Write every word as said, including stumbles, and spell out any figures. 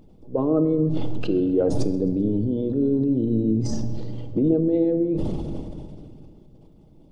Bombing chaos in the Middle East. The American